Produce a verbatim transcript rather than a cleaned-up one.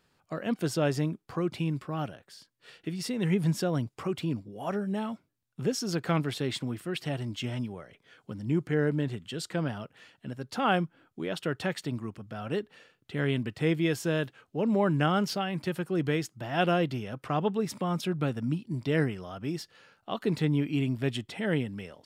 are emphasizing protein products. Have you seen they're even selling protein water now? This is a conversation we first had in January, when the new Pyramid had just come out, and at the time, we asked our texting group about it. Terry in Batavia said, one more non-scientifically based bad idea, probably sponsored by the meat and dairy lobbies. I'll continue eating vegetarian meals.